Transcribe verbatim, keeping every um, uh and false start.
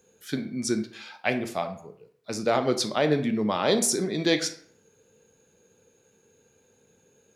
finden sind, eingefahren wurde. Also da haben wir zum einen die Nummer eins im Index,